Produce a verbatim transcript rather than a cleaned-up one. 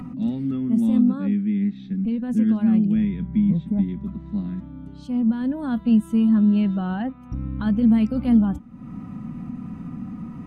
all known laws of aviation, there is no way a bee should be able to fly. Shahrbano आप ही से हम ये बात आदिल भाई को कहलवा